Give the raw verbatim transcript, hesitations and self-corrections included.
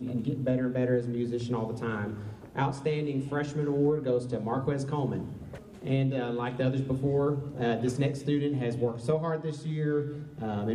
and get better and better as a musician all the time. Outstanding Freshman Award goes to Marquez Coleman. And uh, like the others before, uh, this next student has worked so hard this year. Um,